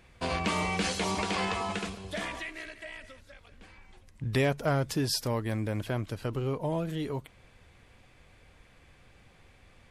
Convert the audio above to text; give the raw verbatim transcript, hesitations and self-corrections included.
Det är tisdagen den femte februari och